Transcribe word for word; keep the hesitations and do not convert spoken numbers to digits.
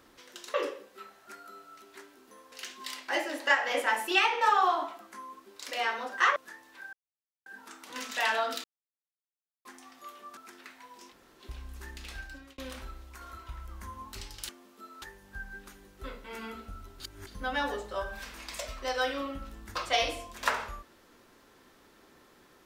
Eso está deshaciendo. Veamos. ¡Ah! Perdón. No me gustó. Le doy un seis.